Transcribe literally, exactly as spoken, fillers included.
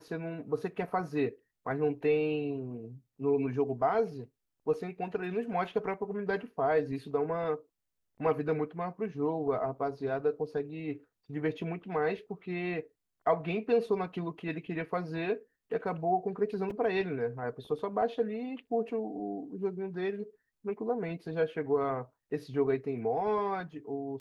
você não, você quer fazer, mas não tem no, no jogo base, você encontra ali nos mods que a própria comunidade faz. E isso dá uma, uma vida muito maior pro jogo. A rapaziada consegue se divertir muito mais porque alguém pensou naquilo que ele queria fazer e acabou concretizando para ele, né? Aí a pessoa só baixa ali e curte o, o joguinho dele tranquilamente. Você já chegou a... Esse jogo aí tem mod? Ou